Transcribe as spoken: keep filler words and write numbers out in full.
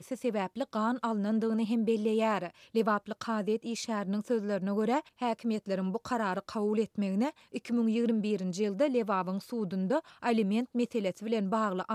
sebäpli gan alınandygyny hem belleýär. Lewaply Kazet işäriniň sözlerine görä, häkimetleriň bu karary kabul etmegine iki ming ýygrimi birinji ýylda Lewabyň sudunda aliment meselesi bilen bagly